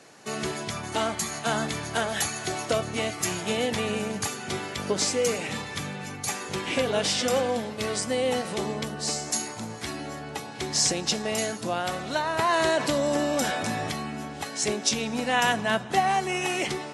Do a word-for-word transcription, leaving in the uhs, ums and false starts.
Ah, ah, ah, Top F M, você relaxou meus nervos. Sentimento alado, senti mirar na pele.